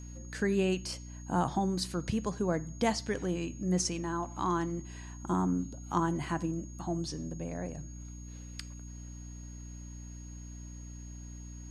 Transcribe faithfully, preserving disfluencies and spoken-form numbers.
create uh, homes for people who are desperately missing out on um, on having homes in the Bay Area.